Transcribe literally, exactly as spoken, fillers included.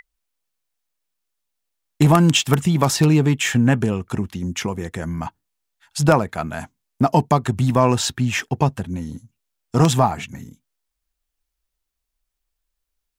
Ivan čtvrtý. Vasiljevič nebyl krutým člověkem. Zdaleka ne. Naopak býval spíš opatrný, rozvážný.